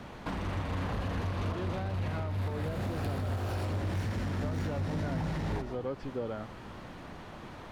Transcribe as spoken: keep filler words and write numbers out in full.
یه رنگ هم باید بزنم، اینا جوونن، نظاراتی دارم.